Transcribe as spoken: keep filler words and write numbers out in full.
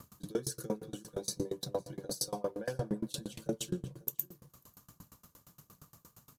Os dois campos de conhecimento na aplicação é meramente indicativo.